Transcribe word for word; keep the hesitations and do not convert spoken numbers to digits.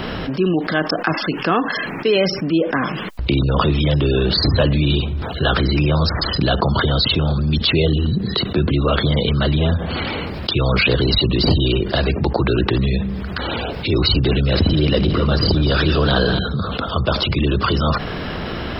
démocrate africain, P S D A. Il nous revient de saluer la résilience, la compréhension mutuelle des peuples ivoiriens et maliens qui ont géré ce dossier avec beaucoup de retenue, et aussi de remercier la diplomatie régionale, en particulier le président